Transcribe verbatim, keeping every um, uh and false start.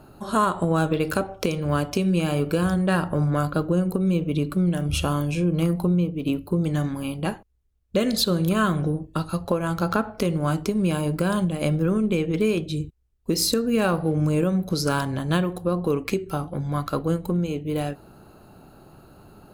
Oha owabaire kapiteeni wa tiimu ya Uganda omu mwaka gw'enkumi ibiri ikumi na mushanju n'enkumi ibiri ikumi na mwenda, Denis Onyango akakora nka kapiteeni wa tiimu ya Uganda emirundi ebiri egi kuhisya obu yahumwire omu kuzaana nari kuba goalkeeper omu mwaka gw'enkumi ibiri.